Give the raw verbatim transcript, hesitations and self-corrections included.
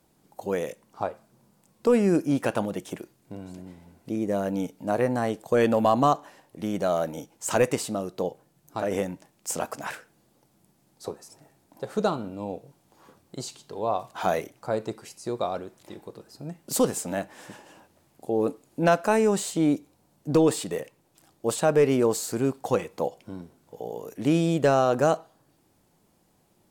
声という言い方もできる、はい、リーダーになれない声のままリーダーにされてしまうと大変辛くなる、はい、そうですね。じゃあ普段の意識とは変えていく必要があるっていうことですよね、はい、そうですね。こう仲良し同士でおしゃべりをする声と、うん、リーダーが